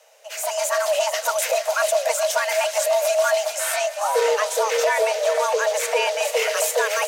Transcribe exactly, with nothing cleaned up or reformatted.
I don't hear those people, I'm too busy trying to make this movie money. I talk German, you won't understand it. I stunt like